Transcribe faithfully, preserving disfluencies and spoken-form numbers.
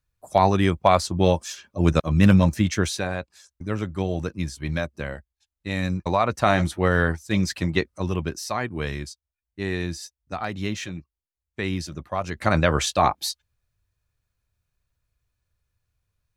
quality as possible with a minimum feature set. There's a goal that needs to be met there. And a lot of times where things can get a little bit sideways is the ideation phase of the project kind of never stops.